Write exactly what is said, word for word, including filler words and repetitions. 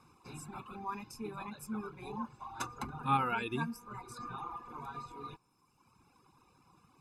Just making one or two and it's moving. Alrighty.